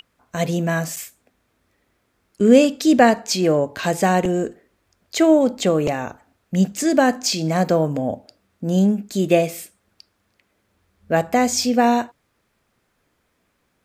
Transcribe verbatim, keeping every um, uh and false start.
あります。植木鉢を飾る蝶々やミツバチなども人気です。私は